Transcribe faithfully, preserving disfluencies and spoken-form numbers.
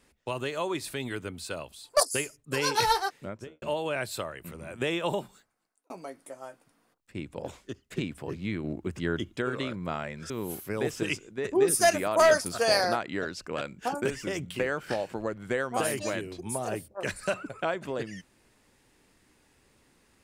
Well, they always finger themselves. They they That's they oh, I'm sorry for that. They oh Oh my God. People, people, you with your dirty you minds. Ooh, this is this, this is the audience's fault, not yours, Glenn. This is their fault for where their mind went. My God, I blame.